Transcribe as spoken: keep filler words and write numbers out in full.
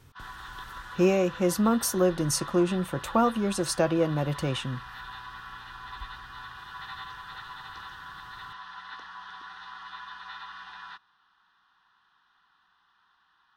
Here, his monks lived in seclusion for twelve years of study and meditation.